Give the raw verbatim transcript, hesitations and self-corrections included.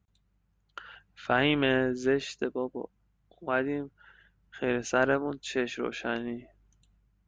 فهیمه زشته بابا، اومدیم خیر سرمون چش روشنی